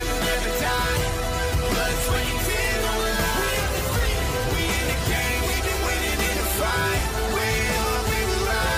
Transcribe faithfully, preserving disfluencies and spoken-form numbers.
Never die, blood, sweat, and tears on the line. We in the game, we been winning in the fight. We